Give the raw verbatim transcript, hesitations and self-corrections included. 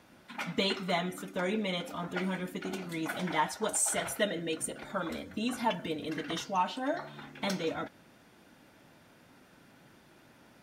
bake them for thirty minutes on three hundred fifty degrees, and that's what sets them and makes it permanent. These have been in the dishwasher and they are